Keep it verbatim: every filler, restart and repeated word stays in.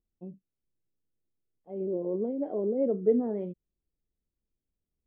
أيوه والله، لأ والله ربنا يعني